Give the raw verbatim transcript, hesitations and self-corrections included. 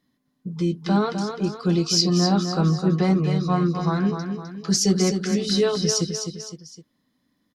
Des peintres et collectionneurs comme Rubens et Rembrandt possédaient plusieurs de ces tableaux.